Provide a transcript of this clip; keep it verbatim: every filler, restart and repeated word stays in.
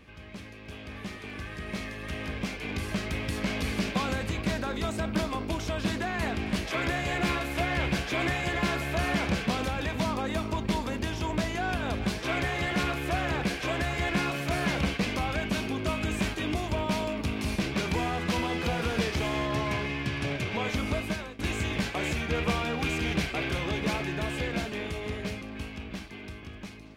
On a dit que d'avion simplement pour changer d'air. J'en ai rien à faire, j'en ai rien à faire. On allait voir ailleurs pour trouver des jours meilleurs. J'en ai rien à faire, j'en ai rien à faire. Il paraîtrait pourtant que c'est émouvant de voir comment crèvent les gens. Moi je préfère être ici, assis devant un whisky, à te regarder danser la nuit.